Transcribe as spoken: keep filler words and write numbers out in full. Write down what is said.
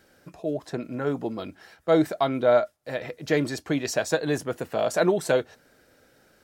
important nobleman, both under uh, James's predecessor, Elizabeth the First, and also